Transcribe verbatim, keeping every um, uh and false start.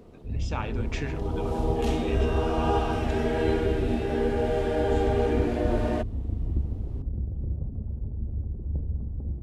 下一顿吃什么，对吧？